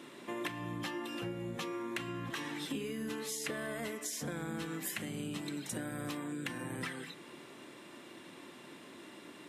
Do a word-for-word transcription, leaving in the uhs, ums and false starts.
You said something dumb.